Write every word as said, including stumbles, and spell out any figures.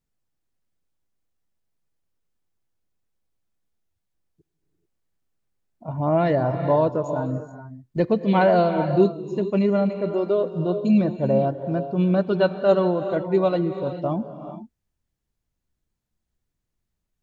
हाँ यार, बहुत आसान है। देखो तुम्हारा अ, दूध से पनीर बनाने का दो दो दो तीन मेथड है यार। मैं तुम मैं तो ज्यादातर वो कटरी वाला यूज करता हूँ।